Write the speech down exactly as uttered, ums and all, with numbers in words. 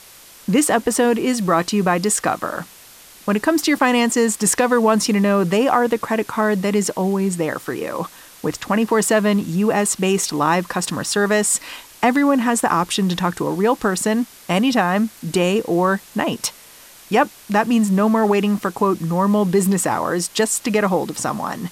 This episode is brought to you by Discover. When it comes to your finances, Discover wants you to know they are the credit card that is always there for you. With twenty-four seven U S-based live customer service, everyone has the option to talk to a real person anytime, day or night. Yep, that means no more waiting for, quote, normal business hours just to get a hold of someone.